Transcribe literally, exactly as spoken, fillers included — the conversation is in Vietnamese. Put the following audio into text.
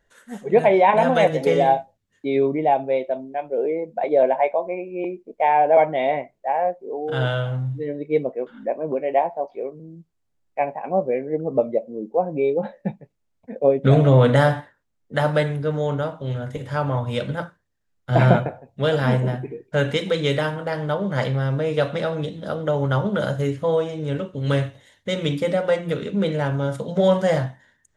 Hồi trước hay đá lắm Nhà á em, mình thì tại vì chơi. là chiều đi làm về tầm năm rưỡi bảy giờ là hay có cái cái, cái ca đá banh nè, đá kiểu ờ, đi đi kia mà kiểu đã mấy bữa nay đá sau kiểu căng thẳng quá, vậy nó bầm dập người quá ghê quá. Ôi Đúng trời. rồi, đa đa bên cái môn đó cũng là thể thao mạo hiểm đó. À, với lại là thời tiết bây giờ đang đang nóng này mà mới gặp mấy ông những ông đầu nóng nữa thì thôi nhiều lúc cũng mệt, nên mình chơi đá bên chủ yếu mình làm à, thủ môn thôi à.